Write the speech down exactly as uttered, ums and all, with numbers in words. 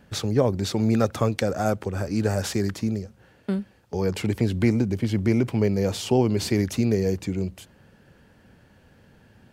Som jag, det är som mina tankar är på det här, i det här serietidningen. Mm. Och jag tror det finns bilder, det finns ju bilder på mig när jag sover med serietidningen. Jag är till runt